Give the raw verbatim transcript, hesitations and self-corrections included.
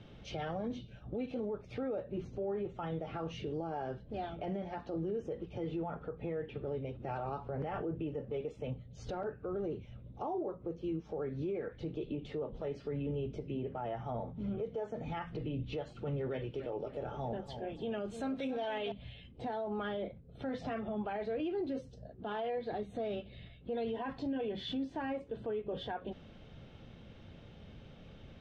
challenge, we can work through it before you find the house you love, yeah. and then have to lose it because you aren't prepared to really make that offer. And that would be the biggest thing. Start early. I'll work with you for a year to get you to a place where you need to be to buy a home. Mm-hmm. It doesn't have to be just when you're ready to go look at a home. That's great. You know, it's something that I tell my first-time home buyers, or even just buyers, I say, you know, you have to know your shoe size before you go shopping.